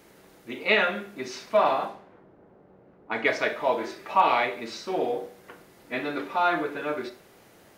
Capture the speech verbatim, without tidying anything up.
The M is Fa. I guess I call this pi is Sol. And then the pi with another